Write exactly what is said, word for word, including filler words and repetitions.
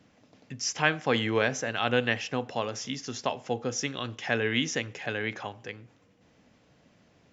It's time for U S and other national policies to stop focusing on calories and calorie counting.